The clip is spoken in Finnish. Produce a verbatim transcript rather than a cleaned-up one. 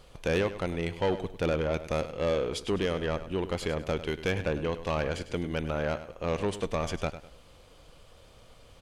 ei olekaan niin houkuttelevia, että studion ja julkaisijan täytyy tehdä jotain ja sitten mennään ja rustataan sitä